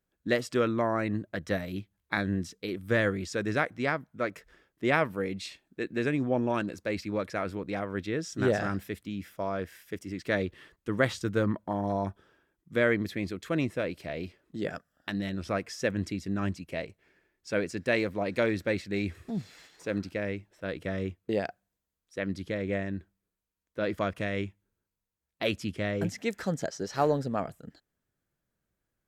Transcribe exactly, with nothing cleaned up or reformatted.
let's do a line a day, and it varies. So there's the av- like the average, there's only one line that's basically works out as what the average is, and that's yeah. around fifty-five, fifty-six K. The rest of them are varying between sort of twenty and thirty K. Yeah. And then it's like seventy to ninety K. So it's a day of like, goes basically seventy K, thirty K. Yeah. seventy K again, thirty-five K, eighty K. And to give context to this, how long's a marathon?